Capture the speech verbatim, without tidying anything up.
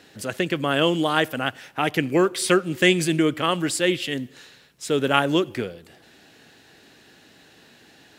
I think of my own life, and I, I can work certain things into a conversation so that I look good.